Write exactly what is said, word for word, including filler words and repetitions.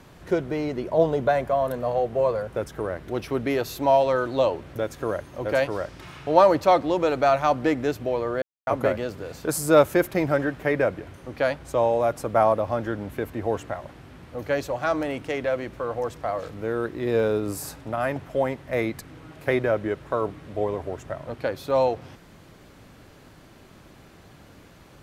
could be the only bank on in the whole boiler. That's correct. Which would be a smaller load. That's correct. Okay. That's correct. Well, why don't we talk a little bit about how big this boiler is? How okay. big is this? This is a fifteen hundred K W. Okay. So that's about one hundred fifty horsepower. Okay, so how many K W per horsepower? There is nine point eight K W per boiler horsepower. Okay, so